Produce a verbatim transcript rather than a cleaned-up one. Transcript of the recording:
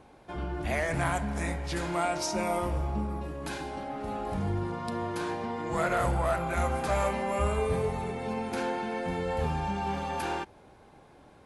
And I think to myself, what a wonderful world.